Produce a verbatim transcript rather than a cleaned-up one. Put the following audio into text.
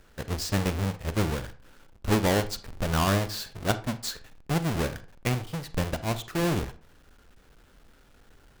that was sending him everywhere. Tobolsk, Benares, Yakutsk, everywhere. And he's been to Australia.